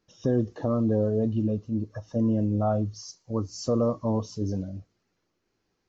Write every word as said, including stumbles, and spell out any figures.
A third calendar regulating Athenian lives was solar or seasonal.